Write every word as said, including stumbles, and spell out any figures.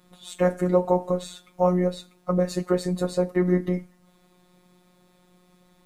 Staphylococcus aureus, a basic resin susceptibility.